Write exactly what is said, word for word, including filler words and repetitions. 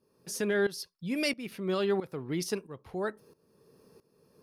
Listeners, you may be familiar with a recent report